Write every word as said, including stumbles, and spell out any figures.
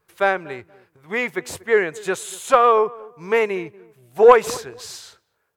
Family, we've experienced just so many voices